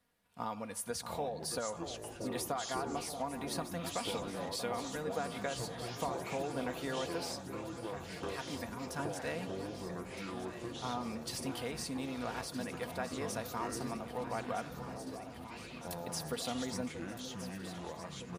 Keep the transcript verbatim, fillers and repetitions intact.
um, when it's this cold. So we just thought God must want to do something special today. So I'm really glad you guys fought the cold and are here with us. Happy Valentine's Day. Um, just in case you need any last minute gift ideas, I found some on the World Wide Web. It's for some reason